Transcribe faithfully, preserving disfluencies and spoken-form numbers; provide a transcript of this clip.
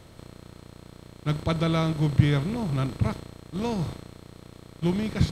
Nagpadala ang gobyerno ng truck. Lo, lumikas